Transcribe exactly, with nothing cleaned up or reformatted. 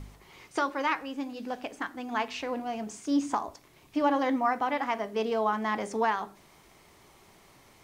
So for that reason, you'd look at something like Sherwin-Williams sea salt. If you want to learn more about it, I have a video on that as well.